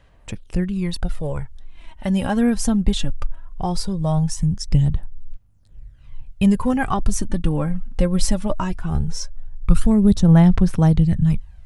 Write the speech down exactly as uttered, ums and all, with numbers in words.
thirty years before, and the other of some bishop, also long since dead. In the corner opposite the door there were several icons, before which a lamp was lighted at night.